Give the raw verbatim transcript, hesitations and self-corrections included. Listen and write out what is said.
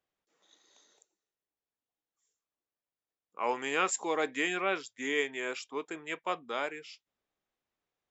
а у меня скоро день рождения, что ты мне подаришь?